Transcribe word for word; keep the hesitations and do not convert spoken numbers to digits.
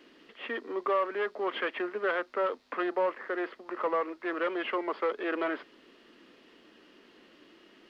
İki müqaviləyə qol çəkildi və hətta Pribaltika Respublikalarını demirəm, heç olmasa Ermənistan